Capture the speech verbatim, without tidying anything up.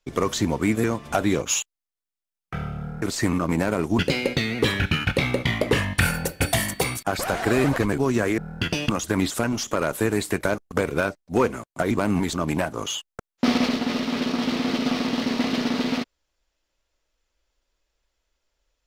el próximo vídeo, adiós. Sin nominar algún. Hasta creen que me voy a ir unos de mis fans para hacer este tal, ¿verdad? Bueno, ahí van mis nominados.